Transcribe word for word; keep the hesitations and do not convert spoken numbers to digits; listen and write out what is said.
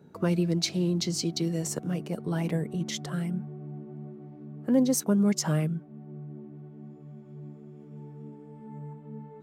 It might even change as you do this. It might get lighter each time. And then just one more time.